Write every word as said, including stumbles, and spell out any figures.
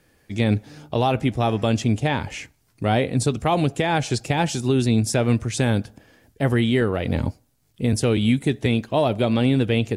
Again, a lot of people have a bunch in cash, right? And so the problem with cash is cash is losing seven percent every year right now. And so you could think, oh, I've got money in the bank at